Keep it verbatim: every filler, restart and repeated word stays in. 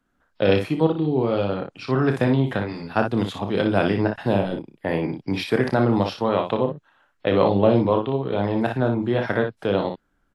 آه، في برضو آه، شغل تاني كان حد من صحابي قال لي عليه إن إحنا يعني نشترك نعمل مشروع يعتبر هيبقى أونلاين برضو، يعني إن إحنا نبيع حاجات